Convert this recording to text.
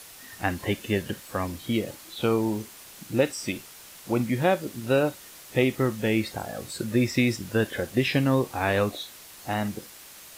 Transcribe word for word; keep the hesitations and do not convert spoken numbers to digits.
and take it from here. So let's see. When you have the paper-based I E L T S, this is the traditional I E L T S, and